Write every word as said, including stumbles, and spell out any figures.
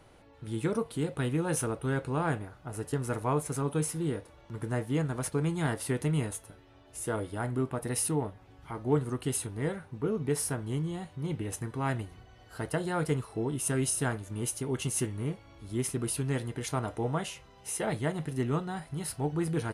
В ее руке появилось золотое пламя, а затем взорвался золотой свет, мгновенно воспламеняя все это место. Сяо Янь был потрясен. Огонь в руке Сюнэр был без сомнения небесным пламенем. Хотя Яо Тяньхо и Сяо Исянь вместе очень сильны, если бы Сюнэр не пришла на помощь, Ся Янь определенно не смог бы избежать